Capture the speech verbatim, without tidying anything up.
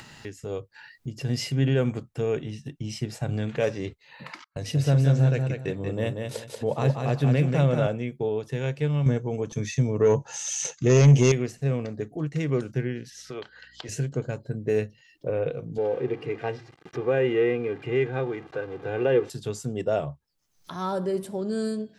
그래서 이천십일 년부터 이십삼 년까지 한 십삼 년 살았기 때문에 뭐 아주, 아주 맹탕은 아니고 제가 경험해 본 것 중심으로 여행 계획을 세우는데 꿀테이블을 드릴 수 있을 것 같은데 어, 뭐 이렇게 가, 두바이 여행을 계획하고 있다니 더 할 나위 없이 좋습니다. 아, 네, 저는